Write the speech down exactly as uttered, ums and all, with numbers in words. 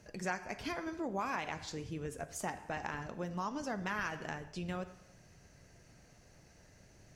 exactly. I can't remember why actually he was upset, but uh, when llamas are mad, uh, do you know what